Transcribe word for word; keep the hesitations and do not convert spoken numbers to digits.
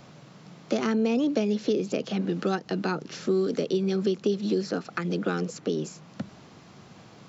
There are many benefits that can be brought about through the innovative use of underground space.